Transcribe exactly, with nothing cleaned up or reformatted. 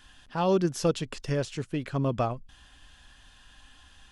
How did such a catastrophe come about?